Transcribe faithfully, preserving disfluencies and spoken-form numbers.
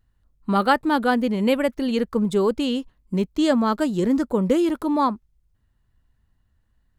மகாத்மா காந்தி நினைவிடத்தில் இருக்கும் ஜோதி நித்தியமாக எரிந்து கொண்டே இருக்குமாம்.